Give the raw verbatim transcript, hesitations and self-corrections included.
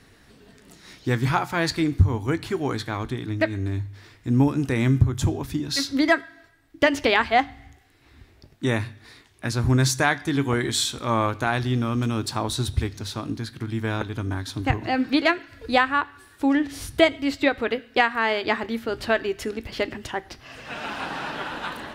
Ja, vi har faktisk en på rygkirurgisk afdeling, en, øh, en moden dame på toogfirs. William, den skal jeg have. Ja, altså hun er stærkt delirøs, og der er lige noget med noget tavshedspligt og sådan. Det skal du lige være lidt opmærksom på. Ja, øh, William, jeg har fuldstændig styr på det. Jeg har, jeg har lige fået tolv i tidlig patientkontakt.